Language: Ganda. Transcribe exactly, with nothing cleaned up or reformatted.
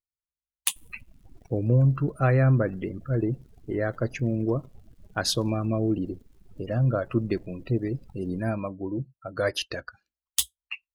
Omuntu ayambadde empale eya kacungwa asoma amawulire era ng'atudde ku ntebe erina amagulu aga kitaka.